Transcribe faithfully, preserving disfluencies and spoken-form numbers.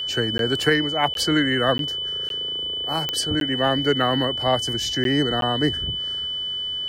train there. The train was absolutely rammed. Absolutely rammed, and now I'm at part of a stream, an army.